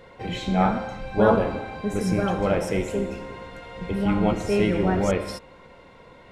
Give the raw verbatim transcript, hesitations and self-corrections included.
Is she not? Well then, listen to what I say to you. If you want to save your wife,